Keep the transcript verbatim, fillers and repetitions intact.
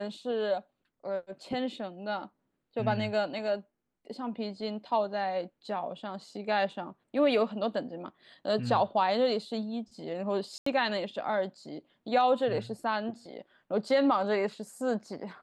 是呃牵绳的，就把那个、嗯、那个橡皮筋套在脚上、膝盖上，因为有很多等级嘛。呃，脚踝这里是一级，然后膝盖呢也是二级，腰这里是三级，然后肩膀这里是四级。